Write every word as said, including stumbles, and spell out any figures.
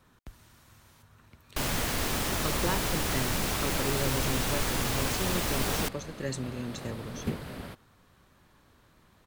El pla comprèn el període dos mil quatre a dos mil cinc i té un pressupost de tres milions d'euros.